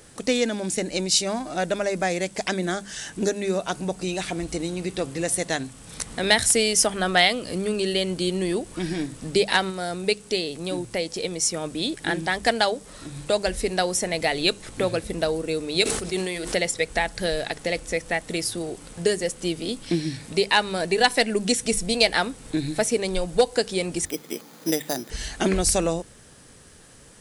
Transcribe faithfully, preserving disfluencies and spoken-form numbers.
ku te yéen a moom seen émission dama lay bàyyi rek Amina nga nuyoo ak mbokk yi nga xamante ni ñu ngi toog di la seetaan. merci Soxna Mbayang ñu ngi leen di nuyu. di am mbégte ñëw tey ci émission bi en tant que ndaw. toogal fi ndaw Sénégal yëpp toogal fi ndaw réew mi yëpp di nuyu téléspectateur ak téléspectatrice su deux S T V. di am di rafetlu gis-gis bi ngeen am. fas yéene ñëw bokk ak yéen gis-gis bi. ndeysaan am na solo.